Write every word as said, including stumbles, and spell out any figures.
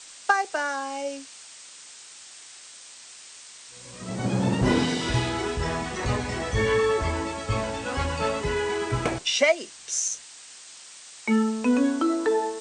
Bye bye. Shapes.